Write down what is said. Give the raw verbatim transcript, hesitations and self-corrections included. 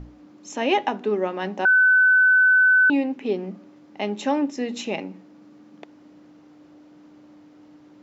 Syed Abdulrahman Taha, Yuen Pin, and Chong Tze Chien.